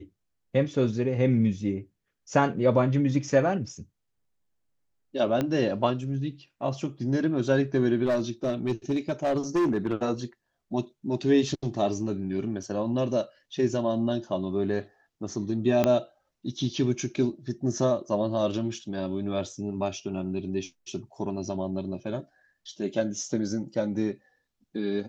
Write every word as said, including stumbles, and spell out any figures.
Hem sözleri hem müziği. Sen yabancı müzik sever misin? Ya ben de yabancı müzik az çok dinlerim. Özellikle böyle birazcık da Metallica tarzı değil de birazcık mot- motivation tarzında dinliyorum. Mesela onlar da şey zamanından kalma böyle nasıl diyeyim bir ara iki iki buçuk yıl fitness'a zaman harcamıştım ya bu üniversitenin baş dönemlerinde işte bu korona zamanlarında falan. İşte kendi sitemizin kendi e,